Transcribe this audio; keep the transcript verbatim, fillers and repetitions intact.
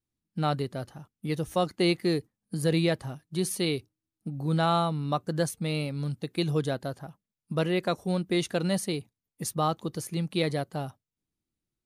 ना देता था। ये तो फ़क़्त एक ज़रिया था जिससे गुनाह मक़दस में मुंतकिल हो जाता था। बर्रे का खून पेश करने से इस बात को तस्लीम किया जाता